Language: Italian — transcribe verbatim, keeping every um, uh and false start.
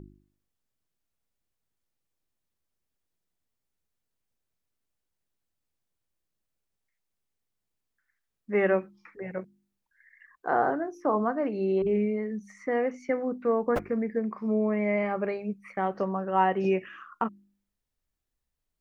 Vero, vero. Uh, non so, magari se avessi avuto qualche amico in comune avrei iniziato magari a